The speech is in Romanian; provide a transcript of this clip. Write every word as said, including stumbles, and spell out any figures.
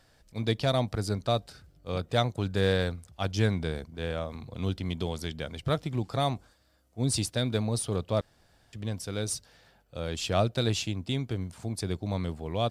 unde chiar am prezentat uh, teancul de agende de, um, în ultimii douăzeci de ani. Deci, practic, lucram cu un sistem de măsurătoare și, bineînțeles, uh, și altele și în timp, în funcție de cum am evoluat,